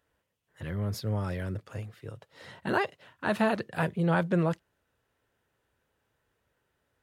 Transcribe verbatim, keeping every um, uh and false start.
And every once in a while, you're on the playing field. And I, I've had, I, you know, I've been lucky.